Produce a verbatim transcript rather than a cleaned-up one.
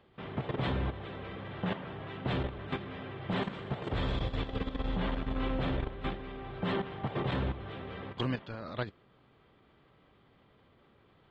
құрметті радио